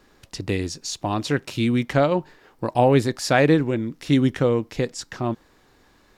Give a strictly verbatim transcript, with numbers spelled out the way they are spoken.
Today's sponsor, KiwiCo. We're always excited when KiwiCo kits come.